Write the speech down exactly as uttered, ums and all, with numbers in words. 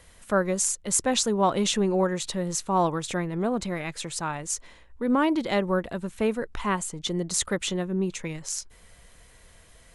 Fergus, especially while issuing orders to his followers during the military exercise, reminded Edward of a favorite passage in the description of Emetrius.